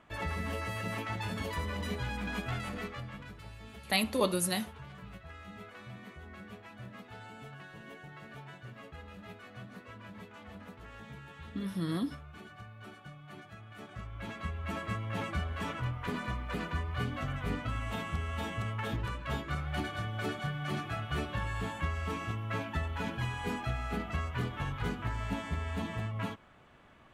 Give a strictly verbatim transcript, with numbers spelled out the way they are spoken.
Tá em todos, né? Uhum.